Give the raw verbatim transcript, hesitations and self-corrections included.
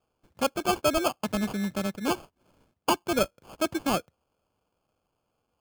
ポッドキャストでもお楽しみいただけます。Apple、Spotify、